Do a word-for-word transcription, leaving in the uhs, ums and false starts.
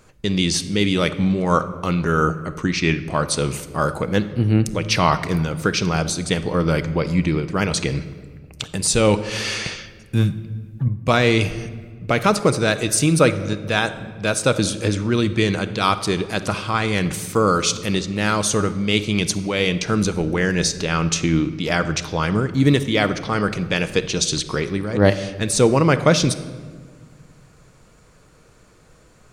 in these maybe like more underappreciated parts of our equipment, mm-hmm. like Chalk in the Friction Labs example, or like what you do with Rhino Skin. And so by by consequence of that, it seems like th- that that stuff is, has really been adopted at the high end first and is now sort of making its way in terms of awareness down to the average climber, even if the average climber can benefit just as greatly, right? Right. And so one of my questions